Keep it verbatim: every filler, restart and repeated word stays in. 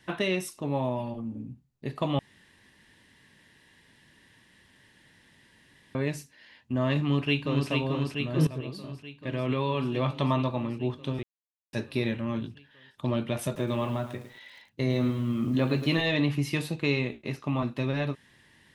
Aparte es como, es como, ¿ves? No es muy rico de muy rico, muy sabor, no rico, es muy rico, sabroso, muy rico de pero sabor, luego le vas no es tomando como el rico, gusto y se adquiere, ¿no? El- como el placer de tomar mate. Em, lo que tiene de beneficioso es que es como el té verde.